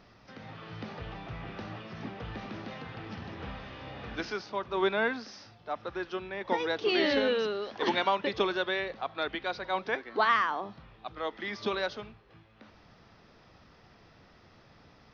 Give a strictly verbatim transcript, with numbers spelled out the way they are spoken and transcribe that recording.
This is for the winners. আপনাদের জন্য congratulations এবং অ্যামাউন্টটি চলে যাবে আপনার বিকাশ অ্যাকাউন্টে। ওয়াও, আপনারা প্লিজ চলে আসুন।